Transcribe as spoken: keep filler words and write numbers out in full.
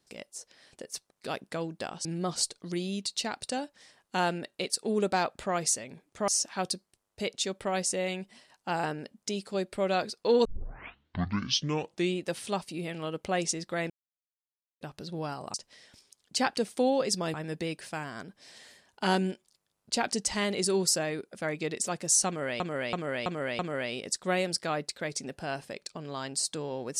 gets that's like gold dust. Must read chapter. Um, it's all about pricing, price, how to pitch your pricing, um, decoy products, all. But it's not the the fluff you hear in a lot of places. Graham up as well. Chapter four is my. I'm a big fan. Um, chapter ten is also very good. It's like a summary, summary, summary, summary, summary. It's Graham's guide to creating the perfect online store with